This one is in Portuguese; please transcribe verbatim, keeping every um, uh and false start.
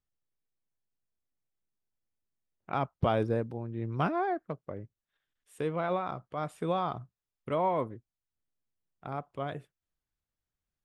Rapaz, é bom demais, papai. Você vai lá, passe lá, prove. Rapaz.